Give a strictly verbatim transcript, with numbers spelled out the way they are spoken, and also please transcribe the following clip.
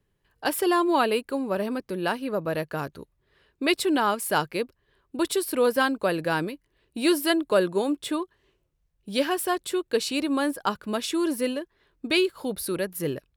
اسلام علیکم ورحمۃ اللہ وبرکاتہ مےٚ چھُ ناو ساقب بہٕ چھُس روزان کۄلگامہِ یُس زن کۄلگوم چھُ یہِ ہسا چھُ کٔشیٖرِ منٛز اکھ مشہوٗر ضلع بیٚیہِ خوٗبصوٗرت ضلع۔